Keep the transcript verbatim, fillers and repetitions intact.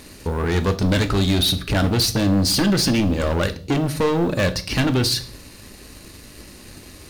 or worry about the medical use of cannabis, then send us an email at info at cannabis